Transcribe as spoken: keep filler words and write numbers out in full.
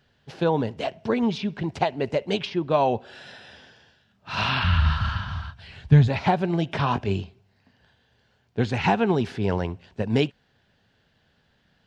fulfillment, that brings you contentment, that makes you go, ah, there's a heavenly copy. There's a heavenly feeling that makes